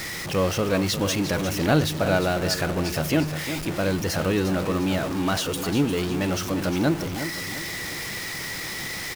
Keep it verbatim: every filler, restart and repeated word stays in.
Otros organismos internacionales para la descarbonización y para el desarrollo de una economía más sostenible y menos contaminante.